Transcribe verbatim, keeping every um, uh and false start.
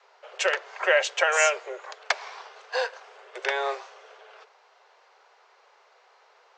Try to crash, turn around, and get down.